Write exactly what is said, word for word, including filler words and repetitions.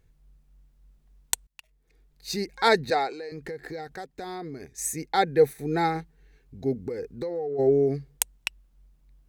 Tsi adza le ŋkekea katã me si aɖe fu na gogbedɔwɔwɔwo.